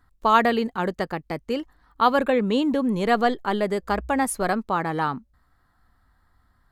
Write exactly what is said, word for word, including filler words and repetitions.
பாடலின் அடுத்த கட்டத்தில், அவர்கள் மீண்டும் நிரவல் அல்லது கற்பனஸ்வரம் பாடலாம்.